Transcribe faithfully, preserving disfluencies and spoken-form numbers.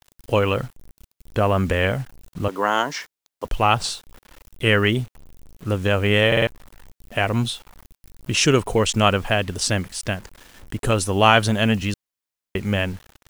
Euler, D'Alembert, Lagrange, Laplace, Airy, Leverrier, atoms. We should, of course, not have had to the same extent, because the lives and energies of great men